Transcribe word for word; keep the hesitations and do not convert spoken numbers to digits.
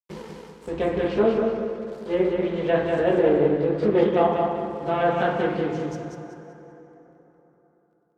C'est quelque chose qui est universel de tous les temps dans la Sainte Église.